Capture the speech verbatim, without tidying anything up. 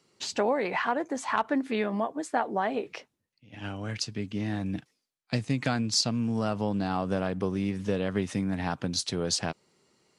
story. How did this happen for you, and what was that like? Yeah, where to begin? I think on some level now that I believe that everything that happens to us happens